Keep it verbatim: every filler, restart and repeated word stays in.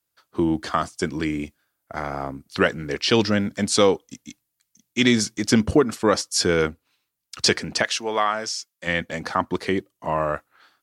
who constantly um, threaten their children. And so it is, it's important for us to, to contextualize and, and complicate our,